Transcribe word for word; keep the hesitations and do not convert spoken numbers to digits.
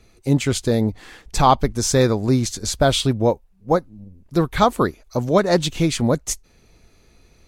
interesting topic to say the least, especially what what the recovery of what education, what